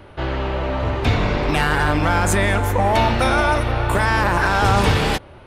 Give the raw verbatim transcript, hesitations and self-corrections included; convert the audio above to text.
Now I'm rising from the crowd.